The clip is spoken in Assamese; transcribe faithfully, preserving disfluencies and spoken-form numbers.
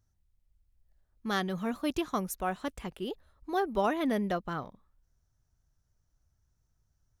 মানুহৰ সৈতে সংস্পৰ্শত থাকি মই বৰ আনন্দ পাওঁ।